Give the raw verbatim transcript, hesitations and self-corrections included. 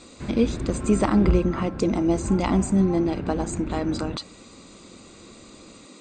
Ich, dass diese Angelegenheit dem Ermessen der einzelnen Länder überlassen bleiben sollte.